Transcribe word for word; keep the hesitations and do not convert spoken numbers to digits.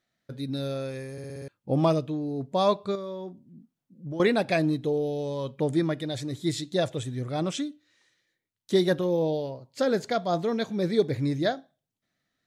την ε, ομάδα του ΠΑΟΚ ε, μπορεί να κάνει το, το βήμα και να συνεχίσει και αυτό στη διοργάνωση. Και για το Challenge Cup ανδρών έχουμε δύο παιχνίδια.